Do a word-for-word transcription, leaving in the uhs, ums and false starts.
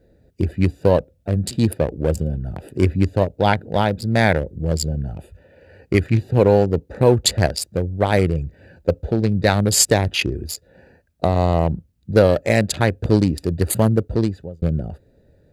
if you thought Antifa wasn't enough, if you thought Black Lives Matter wasn't enough, if you thought all the protests, the rioting, the pulling down of statues, um, the anti-police, the defund the police wasn't enough,